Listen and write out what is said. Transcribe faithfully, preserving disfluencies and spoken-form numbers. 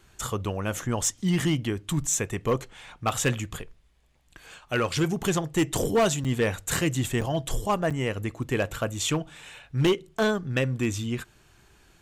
dont l'influence irrigue toute cette époque, Marcel Dupré. Alors, je vais vous présenter trois univers très différents, trois manières d'écouter la tradition, mais un même désir,